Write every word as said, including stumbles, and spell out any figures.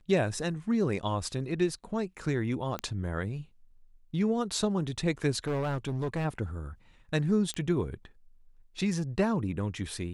Yes, and really, Austin, it is quite clear you ought to marry. You want someone to take this girl out and look after her, and who's to do it? She's a dowdy, don't you see?